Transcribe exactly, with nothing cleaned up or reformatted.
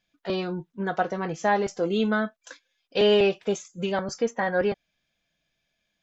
eh, una parte de Manizales, Tolima, eh, que es- digamos que están orientados